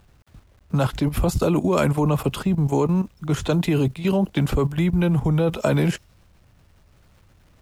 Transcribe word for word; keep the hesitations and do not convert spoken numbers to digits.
Nachdem fast alle Ureinwohner vertrieben wurden, gestand die Regierung den verbliebenen hundert einen